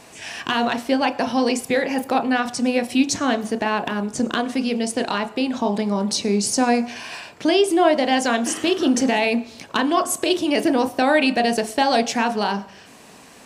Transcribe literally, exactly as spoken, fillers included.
Um, I feel like the Holy Spirit has gotten after me a few times about um, some unforgiveness that I've been holding on to. So please know that as I'm speaking today, I'm not speaking as an authority, but as a fellow traveller.